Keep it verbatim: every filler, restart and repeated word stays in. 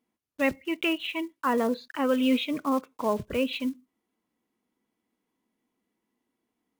Reputation allows evolution of cooperation.